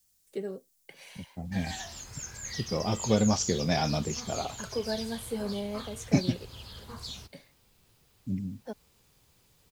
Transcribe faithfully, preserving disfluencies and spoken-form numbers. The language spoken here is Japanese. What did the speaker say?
けど、ね、ちょっと憧れますけどね、あんなできたら。憧れますよね、確かに。うん